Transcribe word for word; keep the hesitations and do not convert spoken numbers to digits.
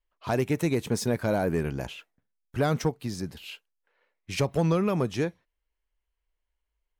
harekete geçmesine karar verirler. Plan çok gizlidir. Japonların amacı